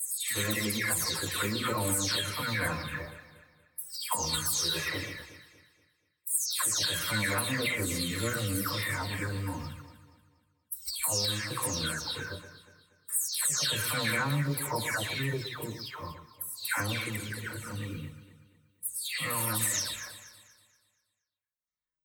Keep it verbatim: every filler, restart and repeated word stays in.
verificando che il microfono sta funzionando come quello che sta funzionando per il migliore amico che abbia il mondo. È una seconda cosa. Questo che sta funzionando può capire tutto, anche di questa famiglia. È una